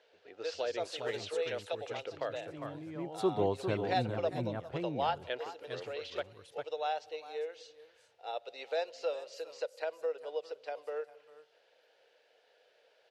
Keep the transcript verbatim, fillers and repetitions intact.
The sliding screen switch up from just apart. Så då säljer inga pengar. Over the last eight years, uh, but the events of since September, the middle of September,